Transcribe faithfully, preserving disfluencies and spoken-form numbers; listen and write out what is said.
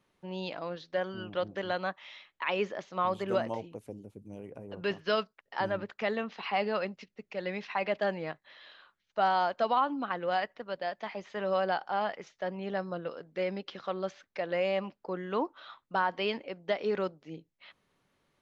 او مش ده م- الرد م- اللي م. انا عايز اسمعه مش ده دلوقتي. الموقف اللي في دماغي، ايوه فاهم. بالظبط، انا م- بتكلم في حاجة وانتي بتتكلمي في حاجة تانية. فطبعا مع الوقت بدأت احس اللي هو لأ، استني لما اللي قدامك يخلص الكلام كله، بعدين ابدأي ردي.